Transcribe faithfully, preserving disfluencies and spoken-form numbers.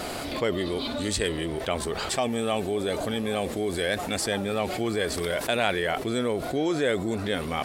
ဖွဲ့ပြီးဖို့ရွေးချယ်ပြီးဖို့တောင်းဆိုတာ၆မြင်းဆောင်၉၀ ခုနှစ်မြင်းဆောင်၉၀ ၂၀မြင်းဆောင်၉၀ဆိုတဲ့အဲ့ဒါတွေကဦးဇင်းတို့၉၀ခုနှစ်မှာ